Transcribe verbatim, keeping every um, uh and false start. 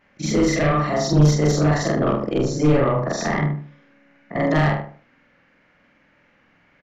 Cicero has missed this lesson of is zero percent, and that